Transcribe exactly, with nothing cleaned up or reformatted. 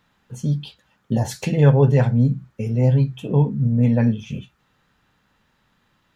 la sclérodermie et l'érythromélalgie.